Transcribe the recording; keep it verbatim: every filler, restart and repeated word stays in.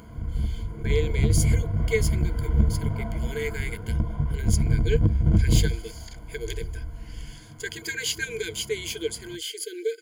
매일매일 새롭게 생각하고 새롭게 변해가야겠다 하는 생각을 다시 한번 해보게 됩니다. 자, 김태훈의 시대음감, 시대 이슈들 새로운 시선과